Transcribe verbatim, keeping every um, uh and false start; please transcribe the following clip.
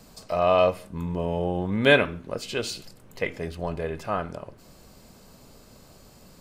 of momentum. Let's just take things one day at a time, though.